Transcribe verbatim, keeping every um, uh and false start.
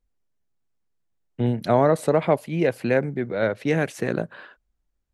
مم. او انا الصراحه في افلام بيبقى فيها رساله